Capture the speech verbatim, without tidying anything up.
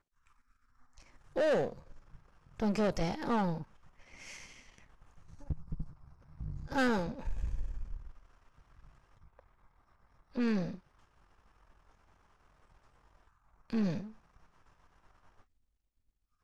おう。ドンキホーテ？うん。うん。うん。うん。